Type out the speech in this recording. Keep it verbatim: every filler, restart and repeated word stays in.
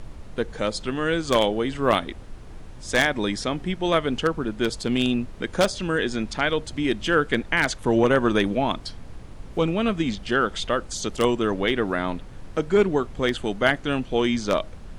The customer is always right. Sadly, some people have interpreted this to mean the customer is entitled to be a jerk and ask for whatever they want. When one of these jerks starts to throw their weight around, a good workplace will back their employees up,